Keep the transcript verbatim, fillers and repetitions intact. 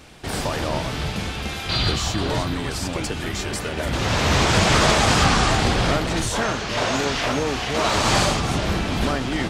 Fight on. The Shu army is more tenacious than ever. I'm concerned that we'll blow up. Mind you,